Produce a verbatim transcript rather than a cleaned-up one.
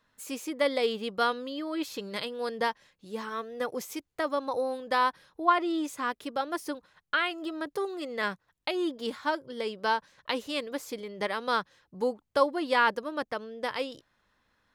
ꯁꯤꯗ ꯂꯩꯔꯤꯕ ꯃꯤꯑꯣꯏꯁꯤꯡꯅ ꯑꯩꯉꯣꯟꯗ ꯌꯥꯝꯅ ꯎꯁꯤꯠꯇꯕ ꯃꯑꯣꯡꯗ ꯋꯥꯔꯤ ꯁꯥꯈꯤꯕ ꯑꯃꯁꯨꯡ ꯑꯥꯏꯟꯒꯤ ꯃꯇꯨꯡ ꯏꯟꯅ ꯑꯩꯒꯤ ꯍꯛ ꯂꯩꯕ ꯑꯍꯦꯟꯕ ꯁꯤꯂꯤꯟꯗꯔ ꯑꯃ ꯕꯨꯛ ꯇꯧꯕ ꯌꯥꯗꯕ ꯃꯇꯝꯗ ꯑꯩ